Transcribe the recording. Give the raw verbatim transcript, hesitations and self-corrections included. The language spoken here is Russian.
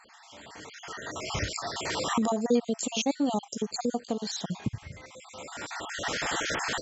Во время движения отлетело колесо.